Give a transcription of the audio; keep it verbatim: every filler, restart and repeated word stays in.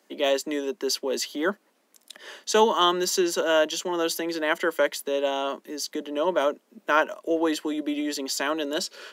you guys knew that this was here. So um, this is uh, just one of those things in After Effects that uh, is good to know about. Not always will you be using sound in this,